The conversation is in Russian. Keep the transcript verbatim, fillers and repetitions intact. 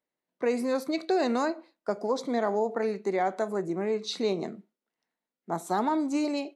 произнес никто иной, как вождь мирового пролетариата Владимир Ильич Ленин. На самом деле